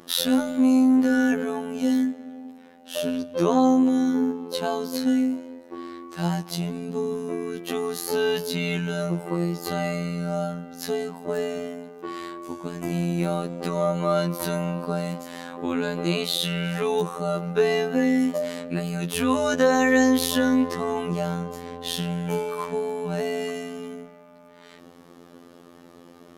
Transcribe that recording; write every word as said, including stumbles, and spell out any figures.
生命的容颜是多么憔悴，它禁不住四季轮回，罪恶摧毁。不管你有多么尊贵，无论你是如何卑微，没有主的人生同样是苦。